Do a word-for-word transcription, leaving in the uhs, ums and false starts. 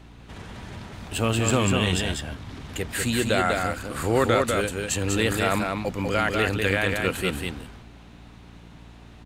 Zoals uw zoon Reza. Ik heb vier, vier dagen voordat we zijn lichaam op een braakliggend terrein terugvinden.